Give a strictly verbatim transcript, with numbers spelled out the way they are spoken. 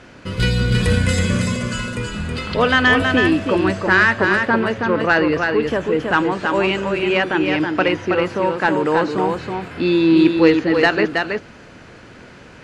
Hola Nancy, Nancy ¿cómo está? ¿Cómo está nuestro radio escuchas? Estamos hoy en un día también precioso, caluroso, y pues darles darles